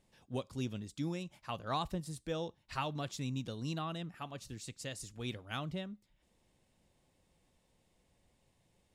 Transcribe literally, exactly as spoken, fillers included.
what Cleveland is doing, how their offense is built, how much they need to lean on him, how much their success is weighed around him.